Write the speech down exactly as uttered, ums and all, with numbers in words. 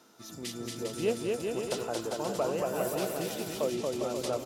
بیست میلیون ریالی متخلفان برای ارزش تاریخی